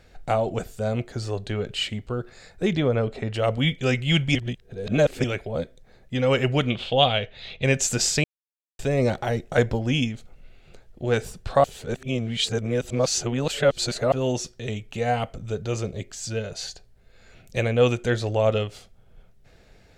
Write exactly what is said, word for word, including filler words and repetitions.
out with them because they'll do it cheaper. They do an okay job. We like you'd be nothing like what you know it wouldn't fly, and it's the same thing I I believe with profit. So wheelchair fills a gap that doesn't exist, and I know that there's a lot of